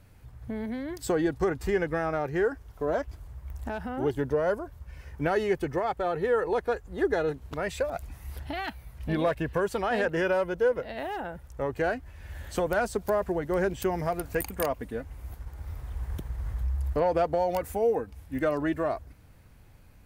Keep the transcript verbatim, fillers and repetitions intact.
Mm-hmm. So you'd put a tee in the ground out here, correct? Uh-huh. With your driver. Now you get to drop out here. Look, you got a nice shot. Yeah. You yeah. lucky person. I had to hit out of a divot. Yeah. Okay. So that's the proper way. Go ahead and show them how to take the drop again. Oh, that ball went forward. You got to redrop.